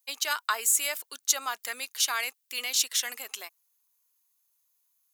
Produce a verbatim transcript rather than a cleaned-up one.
मुंबयच्या I C F उच्च माध्यमीक शाळेत तिणें शिक्षण घेतलें.